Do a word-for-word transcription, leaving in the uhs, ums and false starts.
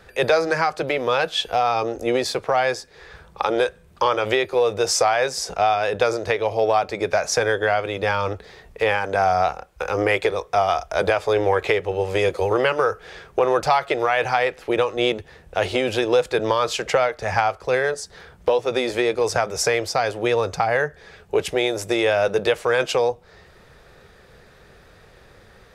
It doesn't have to be much. Um, you'd be surprised on the, on a vehicle of this size. Uh, it doesn't take a whole lot to get that center of gravity down and uh, make it a, a definitely more capable vehicle. Remember, when we're talking ride height, we don't need a hugely lifted monster truck to have clearance. Both of these vehicles have the same size wheel and tire, which means the, uh, the differential